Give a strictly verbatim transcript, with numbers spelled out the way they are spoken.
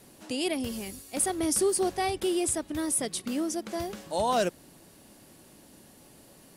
दे रहे हैं, ऐसा महसूस होता है कि ये सपना सच भी हो सकता है। और